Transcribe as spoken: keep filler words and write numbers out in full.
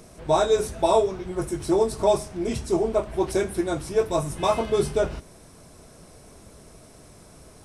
weil es Bau- und Investitionskosten nicht zu hundert Prozent finanziert, was es machen müsste.